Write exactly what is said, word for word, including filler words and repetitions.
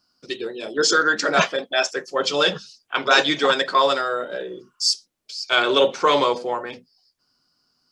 be doing. Yeah, your surgery turned out fantastic. Fortunately, I'm glad you joined the call and are a, a little promo for me.